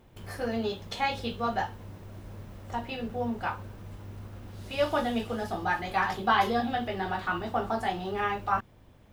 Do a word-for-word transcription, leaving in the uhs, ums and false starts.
คือนิดแค่คิดว่าแบบถ้าพี่เป็นผู้กำกับพี่ก็ควรจะมีคุณสมบัติในการอธิบายเรื่องที่มันเป็นนามธรรมให้คนเข้าใจง่ายๆปะ